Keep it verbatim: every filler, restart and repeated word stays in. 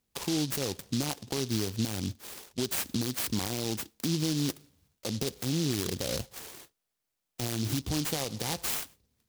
cruel joke, not worthy of men, which makes Miles even a bit angrier there. And he points out that's